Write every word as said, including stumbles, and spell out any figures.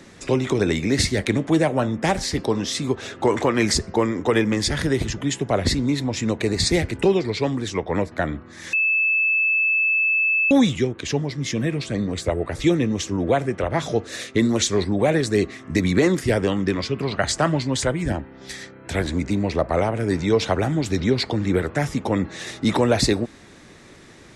católico de la Iglesia, que no puede aguantarse consigo, con, con, el, con, con el mensaje de Jesucristo para sí mismo, sino que desea que todos los hombres lo conozcan. Tú y yo, que somos misioneros en nuestra vocación, en nuestro lugar de trabajo, en nuestros lugares de, de vivencia, de donde nosotros gastamos nuestra vida, transmitimos la palabra de Dios, hablamos de Dios con libertad y con, y con la seguridad